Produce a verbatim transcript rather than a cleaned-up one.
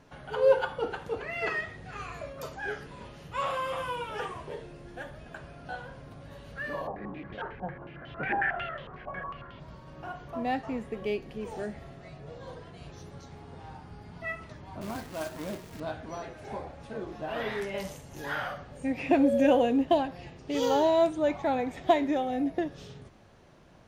Matthew's the gatekeeper. I like that right, that right foot too. That. Oh yes. Yeah. Here comes Dylan. He loves electronics. Hi Dylan.